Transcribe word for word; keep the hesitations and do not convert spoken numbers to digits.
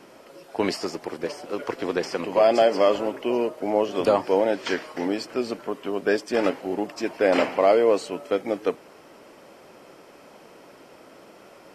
Комисията за противодействие на корупцията. Това е най-важното, ако може да, да допълня, че Комисията за противодействие на корупцията е направила съответната